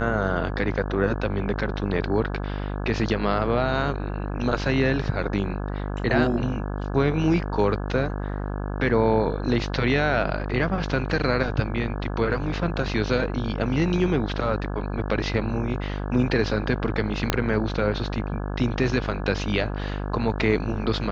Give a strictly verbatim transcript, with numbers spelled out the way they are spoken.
una caricatura también de Cartoon Network que se llamaba Más allá del jardín. Era, Uh, un- fue muy corta, pero la historia era bastante rara también, tipo, era muy fantasiosa y a mí de niño me gustaba, tipo, me parecía muy, muy interesante porque a mí siempre me ha gustado esos ti- tintes de fantasía, como que mundos